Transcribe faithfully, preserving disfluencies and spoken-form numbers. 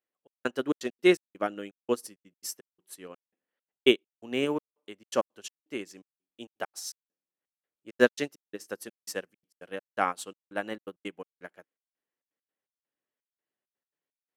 ottantadue centesimi vanno in costi di distribuzione e un euro e diciotto centesimi in tasse. Gli esercenti delle stazioni di servizio in realtà sono l'anello debole della catena.